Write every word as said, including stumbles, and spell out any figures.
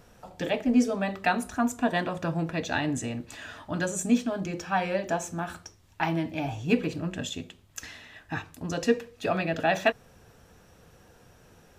direkt in diesem Moment ganz transparent auf der Homepage einsehen. Und das ist nicht nur ein Detail, das macht einen erheblichen Unterschied. Ja, unser Tipp, die Omega drei Fett